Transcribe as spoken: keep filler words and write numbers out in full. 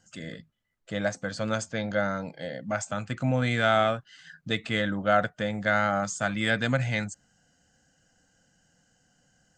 que, que las personas tengan eh, bastante comodidad, de que el lugar tenga salidas de emergencia.